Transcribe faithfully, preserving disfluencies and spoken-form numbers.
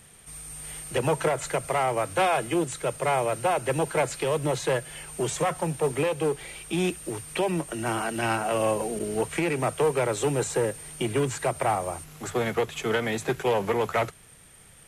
Demokratska prava, da, ljudska prava, da, demokratske odnose u svakom pogledu i u tom, na, na, u okvirima toga razume se i ljudska prava. Gospodine Protiću, vreme je isteklo, vrlo kratko.